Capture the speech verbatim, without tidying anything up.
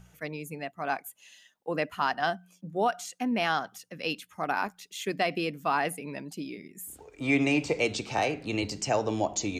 friend using their products or their partner, what amount of each product should they be advising them to use? You need to educate. You need to tell them what to